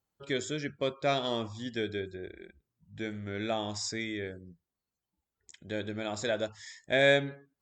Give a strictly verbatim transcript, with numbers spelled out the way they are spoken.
que ça. J'ai pas tant envie de, de, de, de me lancer, euh, de, de me lancer là-dedans. Euh,